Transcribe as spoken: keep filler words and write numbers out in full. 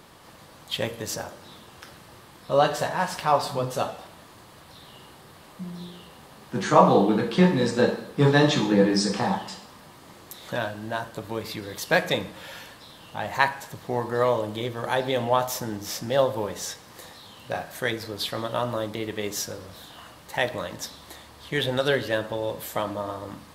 Check this out. Alexa, ask House what's up. The trouble with a kitten is that eventually it is a cat. Uh, not the voice you were expecting. I hacked the poor girl and gave her I B M Watson's male voice. That phrase was from an online database of taglines. Here's another example from um,